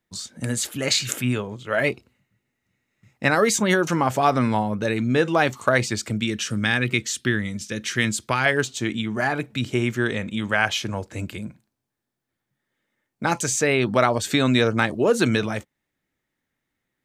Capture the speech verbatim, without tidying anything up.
in its fleshy feels, right? And I recently heard from my father-in-law that a midlife crisis can be a traumatic experience that transpires to erratic behavior and irrational thinking. Not to say what I was feeling the other night was a midlife.